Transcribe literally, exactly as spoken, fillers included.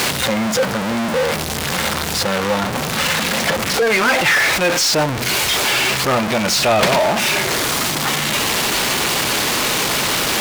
things at the relay. So, uh, so anyway, that's um, where I'm going to start off.